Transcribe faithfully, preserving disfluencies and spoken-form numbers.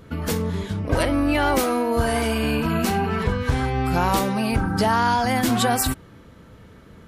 When you're away, call me darling, just